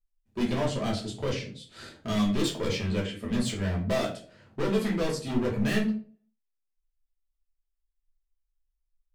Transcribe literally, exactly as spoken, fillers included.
But you can also ask us questions. Um, this question is actually from Instagram, but what lifting belts do you recommend?